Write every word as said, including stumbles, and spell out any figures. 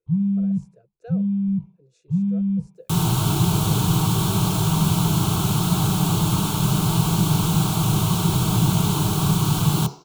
but I stepped out, and she struck the stick.